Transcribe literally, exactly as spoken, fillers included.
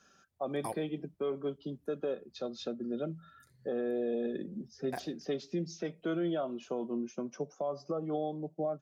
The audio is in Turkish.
Amerika'ya gidip Burger King'de de çalışabilirim. Ee, seç, seçtiğim sektörün yanlış olduğunu düşünüyorum. Çok fazla yoğunluk var.